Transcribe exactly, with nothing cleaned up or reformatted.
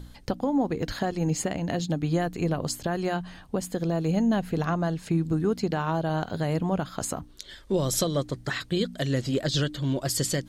تقوم بإدخال نساء أجنبيات إلى أستراليا واستغلالهن في العمل في بيوت دعارة غير مرخصة. وسلط التحقيق الذي أجرته مؤسسات